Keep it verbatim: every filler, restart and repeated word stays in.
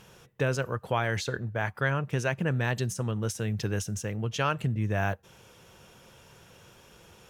doesn't require certain background? Because I can imagine someone listening to this and saying, well, John can do that.